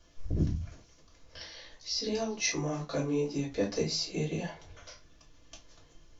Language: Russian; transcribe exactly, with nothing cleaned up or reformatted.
сериал чума комедия пятая серия